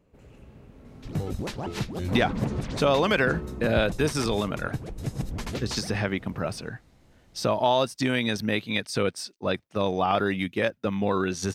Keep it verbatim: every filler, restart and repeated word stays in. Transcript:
Yeah. So a limiter, uh, this is a limiter. It's just a heavy compressor. So all it's doing is making it so it's like the louder you get, the more resistance